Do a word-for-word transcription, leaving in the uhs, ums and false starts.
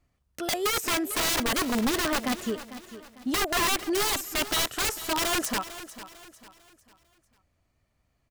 एक्लै संसारभरि घुमिरहेका थिए। यो उल्लेखनीय, सपाट र सरल छ।